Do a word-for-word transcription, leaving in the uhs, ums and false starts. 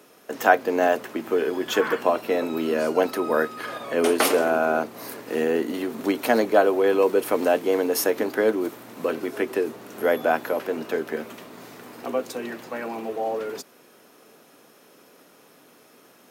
attacked the net. We put we chipped the puck in. We uh, went to work. It was uh, uh, you, we kind of got away a little bit from that game in the second period, we, but we picked it right back up in the third period. How about uh, your play along the wall there?